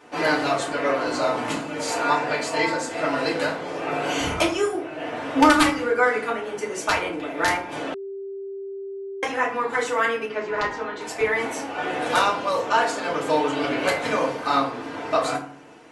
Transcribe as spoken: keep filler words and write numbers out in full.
And that's whenever I was um, on backstage, that's the Premier League now. And you were highly regarded coming into this fight anyway, right? You had more pressure on you because you had so much experience? Um, well, I actually never thought it was going to be quick, you know. Um, that was